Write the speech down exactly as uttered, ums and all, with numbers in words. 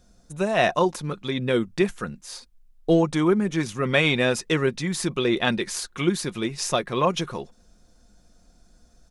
Is there ultimately no difference? Or do images remain as irreducibly and exclusively psychological?